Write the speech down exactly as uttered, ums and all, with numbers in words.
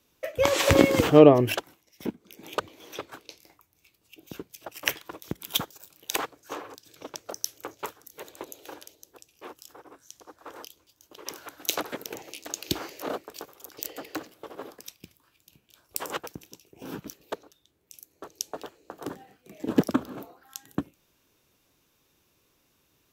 Hold on.